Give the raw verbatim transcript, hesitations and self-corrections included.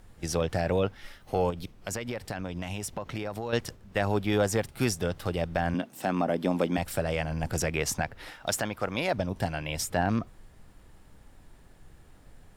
Zoltáról, hogy az egyértelmű, hogy nehéz paklia volt, de hogy ő azért küzdött, hogy ebben fennmaradjon, vagy megfeleljen ennek az egésznek. Aztán, amikor mélyebben utána néztem,